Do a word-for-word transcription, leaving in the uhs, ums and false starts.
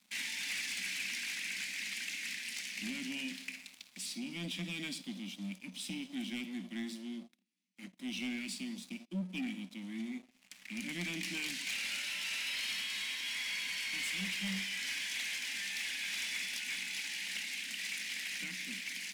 Lebo v slovenčine je neskutočná, absolútne žiadny prízvuk, akože ja som z toho úplne hotový, ale evidentne takto.